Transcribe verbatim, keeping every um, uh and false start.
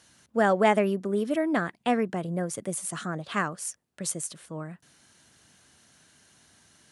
Well, whether you believe it or not, everybody knows that this is a haunted house, persisted Flora.